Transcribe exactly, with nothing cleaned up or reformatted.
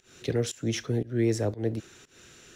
کنار سویچ کنید روی زبان دیگه.